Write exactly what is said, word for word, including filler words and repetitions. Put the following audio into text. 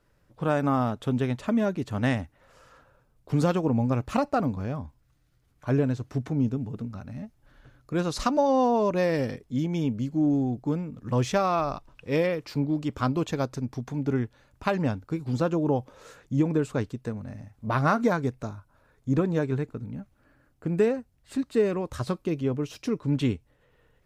우크라이나 전쟁에 참여하기 전에 군사적으로 뭔가를 팔았다는 거예요. 관련해서 부품이든 뭐든 간에. 그래서 삼월에 이미 미국은 러시아에 중국이 반도체 같은 부품들을 팔면 그게 군사적으로 이용될 수가 있기 때문에 망하게 하겠다. 이런 이야기를 했거든요. 근데 실제로 다섯 개 기업을 수출 금지